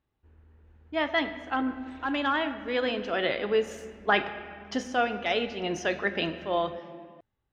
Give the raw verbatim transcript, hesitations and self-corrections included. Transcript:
Yeah, thanks. Um, I mean, I really enjoyed it. It was like just so engaging and so gripping for